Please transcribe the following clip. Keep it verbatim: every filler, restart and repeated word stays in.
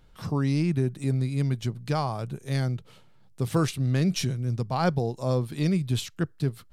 created in the image of God. And the first mention in the Bible of any descriptive